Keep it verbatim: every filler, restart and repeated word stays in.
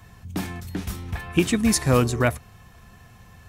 Each of these codes references